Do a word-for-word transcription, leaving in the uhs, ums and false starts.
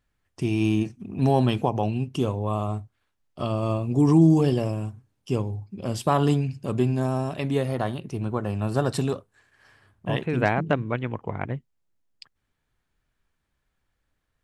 Thì mua mấy quả bóng kiểu ờ, ờ, Guru hay là kiểu uh, Sparling ở bên ờ, en bi ây hay đánh ấy, thì mấy quả đấy nó rất là chất lượng. Ô, Đấy thế thì giá tầm bao nhiêu một quả đấy?